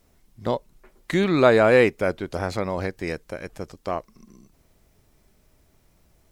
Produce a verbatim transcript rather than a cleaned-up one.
No kyllä ja ei, täytyy tähän sanoa heti, että, että tota,